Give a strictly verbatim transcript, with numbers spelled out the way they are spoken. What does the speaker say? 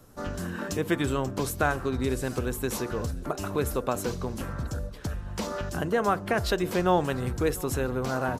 In effetti sono un po' stanco di dire sempre le stesse cose, ma questo passa il convento. Andiamo a caccia di fenomeni, questo serve una radio.